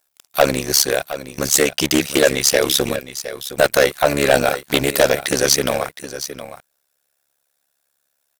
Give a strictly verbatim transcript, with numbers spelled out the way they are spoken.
आंनि गोसोआ मोनसे गिदिर हिरानि सायावसोमोन नाथाय आंनि राङा बेनि थाखाय थोजासे नङा थोजासे नङा